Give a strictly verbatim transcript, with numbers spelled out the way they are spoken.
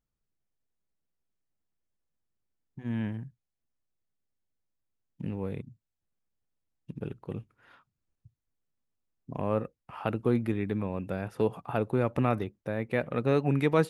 हम्म। वही। बिल्कुल। और हर कोई ग्रिड में होता है, सो हर कोई अपना देखता है क्या, और अगर उनके पास